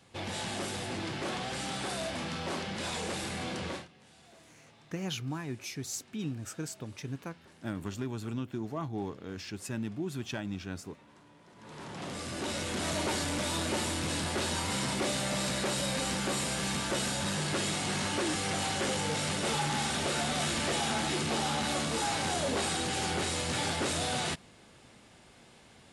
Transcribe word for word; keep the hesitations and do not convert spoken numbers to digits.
теж мають щось спільне з Христом, чи не так? Важливо звернути увагу, що це не був звичайний жезл.